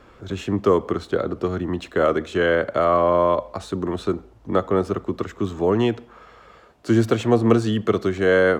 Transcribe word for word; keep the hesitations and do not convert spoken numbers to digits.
řeším to prostě a do toho rýmíčka, takže uh, asi budu muset na konec roku trošku zvolnit, což je strašně moc mrzí, protože